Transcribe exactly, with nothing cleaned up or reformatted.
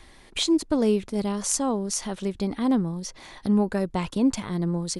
Egyptians believed that our souls have lived in animals and will go back into animals